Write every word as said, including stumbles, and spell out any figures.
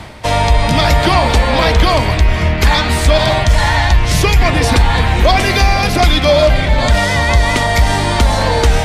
My God, my God, I'm so glad. Somebody say, Holy Ghost, Holy Ghost.